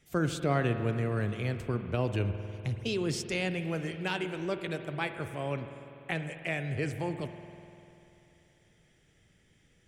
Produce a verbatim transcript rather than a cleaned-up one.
first started when they were in Antwerp, Belgium, and he was standing with it, not even looking at the microphone, and and his vocal